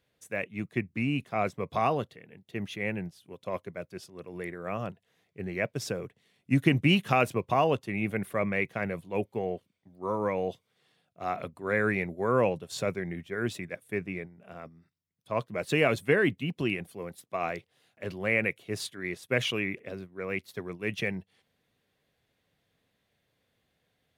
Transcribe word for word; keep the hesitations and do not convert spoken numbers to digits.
that you could be cosmopolitan. And Tim Shannon's, we'll talk about this a little later on in the episode. You can be cosmopolitan even from a kind of local, rural, uh, agrarian world of southern New Jersey that Fithian um, talked about. So yeah, I was very deeply influenced by Atlantic history, especially as it relates to religion.